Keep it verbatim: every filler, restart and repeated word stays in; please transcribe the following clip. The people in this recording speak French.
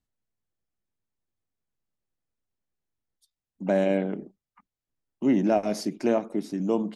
Ben, oui, là, c'est clair que c'est l'homme